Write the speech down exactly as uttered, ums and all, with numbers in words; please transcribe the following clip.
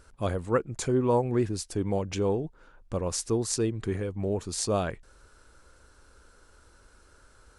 I have written two long letters to my Jill, but I still seem to have more to say.